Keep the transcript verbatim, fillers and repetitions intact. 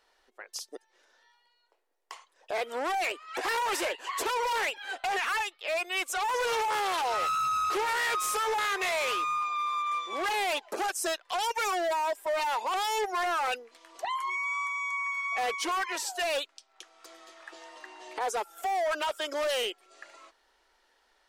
France. And Ray powers it to right, and I and it's over the wall. Grand salami. Ray puts it over the wall for a home run, and Georgia State has a four nothing lead.